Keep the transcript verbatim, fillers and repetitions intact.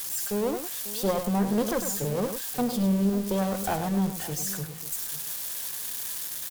School, Piedmont Middle School, and Unionville Elementary School.